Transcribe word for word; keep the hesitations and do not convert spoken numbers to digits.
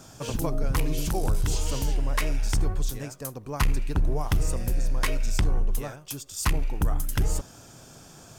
Motherfucker, unleash Taurus. Some nigga my age is still pushing yeah. Ace down the block to get a guap. Some niggas my age is still on the block yeah. just to smoke a rock. Some